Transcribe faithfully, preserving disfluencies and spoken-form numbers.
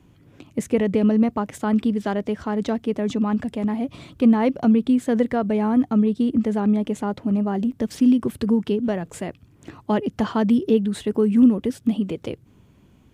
इसके रद्द-ए-अमल में पाकिस्तान की वज़ारत ख़ारिजा के तर्जुमान का कहना है कि नायब अमरीकी सदर का बयान अमरीकी इंतज़ामिया के साथ होने वाली तफसीली गुफ्तगू के बरअक्स है और इत्तेहादी एक दूसरे को यूँ नोटिस नहीं देते।